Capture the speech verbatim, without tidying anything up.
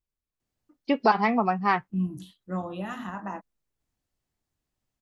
Trước ba tháng mà mang thai. Ừ. Rồi á hả bà